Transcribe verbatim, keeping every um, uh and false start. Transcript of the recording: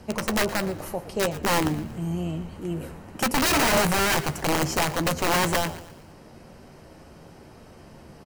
Ni kwa sababu kama kufokea. Naam. Eh, hivyo. Kitu gani unaweza katika maisha yako ambacho unaweza